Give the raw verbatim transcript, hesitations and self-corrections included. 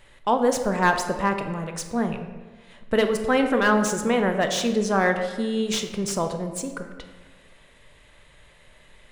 All this perhaps the packet might explain, but it was plain from Alice's manner that she desired he should consult it in secret.